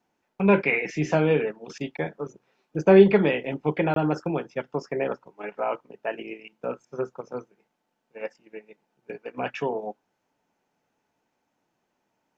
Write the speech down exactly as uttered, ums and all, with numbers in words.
Uno que sí sabe de música. O sea, está bien que me enfoque nada más como en ciertos géneros, como el rock, metal y, y todas esas cosas de, de así de, de, de macho